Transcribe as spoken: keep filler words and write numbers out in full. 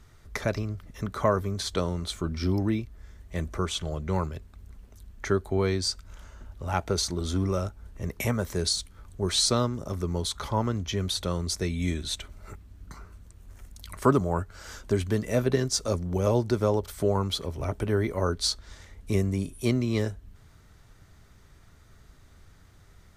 cutting and carving stones for jewelry and personal adornment. Turquoise, lapis lazuli, and amethyst were some of the most common gemstones they used. Furthermore, there's been evidence of well-developed forms of lapidary arts in the India